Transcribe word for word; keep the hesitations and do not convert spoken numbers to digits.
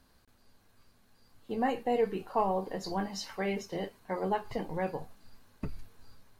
He might better be called, as one has phrased it, a reluctant rebel.